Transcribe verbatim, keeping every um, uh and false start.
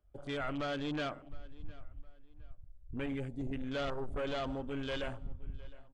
في أعمالنا من يهده الله فلا مضل له